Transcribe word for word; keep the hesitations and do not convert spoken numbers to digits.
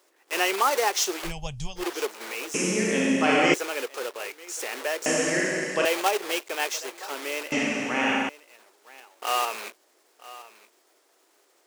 And I might actually, you know what, do a little bit of maze here. And by maze, I'm not going to put up, like, sandbags here. But I might make them actually come in and round. Um...